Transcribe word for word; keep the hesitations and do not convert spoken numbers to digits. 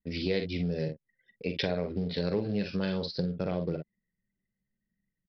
wiedźmy i czarownice również mają z tym problem.